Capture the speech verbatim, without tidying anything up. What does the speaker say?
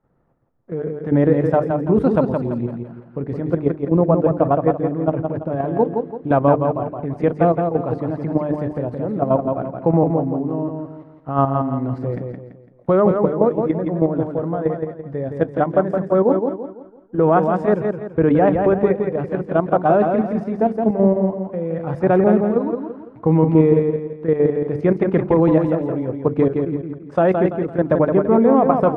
eh, tener esa, incluso esa posibilidad, porque siempre que uno cuando es capaz de tener una respuesta de algo, la va a ocupar. En ciertas ocasiones, así como de desesperación, la va a ocupar. Como cuando uno, um, no sé, juega un juego y tiene como la forma de, de hacer trampa en ese juego, lo vas a hacer, pero ya después de, de hacer trampa, cada vez que necesitas como eh, hacer algo en el juego, como que te, te sientes que el juego ya se aburrió, porque sabes que frente a cualquier problema pasa